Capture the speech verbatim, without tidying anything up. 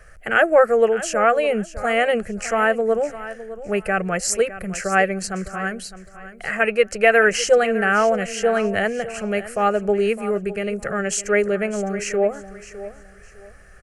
And I work a little, Charlie, and plan and contrive a little. Wake out of my sleep contriving sometimes. How to get together a shilling now and a shilling then that shall make Father believe you are beginning to earn a stray living along shore.